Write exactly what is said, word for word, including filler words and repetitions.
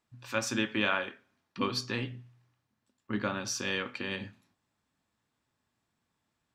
Facet A P I post date. We're gonna say, okay,